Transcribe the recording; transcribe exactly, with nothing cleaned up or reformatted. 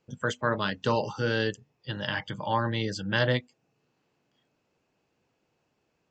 the first part of my adulthood in the active Army as a medic.